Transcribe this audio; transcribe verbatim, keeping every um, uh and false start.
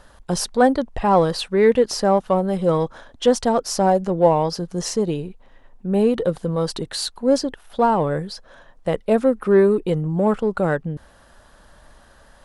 A splendid palace reared itself on the hill just outside the walls of the city, made of the most exquisite flowers that ever grew in mortal garden.